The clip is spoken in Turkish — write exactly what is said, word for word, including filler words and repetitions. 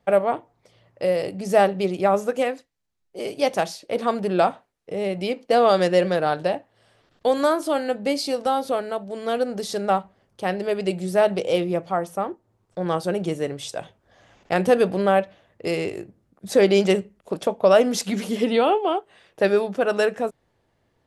araba, e, güzel bir yazlık ev. E, yeter. Elhamdülillah e, deyip devam ederim herhalde. Ondan sonra beş yıldan sonra bunların dışında kendime bir de güzel bir ev yaparsam ondan sonra gezerim işte. Yani tabii bunlar e, söyleyince ko- çok kolaymış gibi geliyor ama tabii bu paraları